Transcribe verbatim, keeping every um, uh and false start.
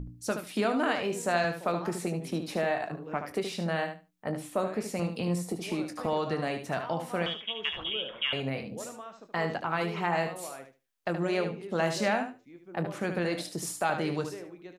So Fiona is a focusing teacher and practitioner and focusing institute coordinator offering trainings. And I had a real pleasure and privilege to study with